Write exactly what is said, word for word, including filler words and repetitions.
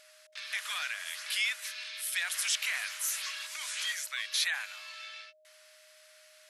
Agora, Kid versus Kat no Disney Channel.